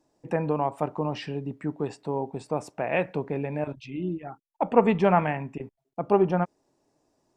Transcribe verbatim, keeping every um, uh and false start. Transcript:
tendono a far conoscere di più questo, questo aspetto, che è l'energia. Approvvigionamenti, approvvigionamenti.